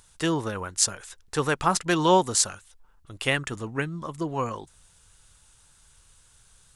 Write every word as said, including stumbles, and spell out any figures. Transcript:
Still they went south, till they passed below the south, and came to the rim of the world.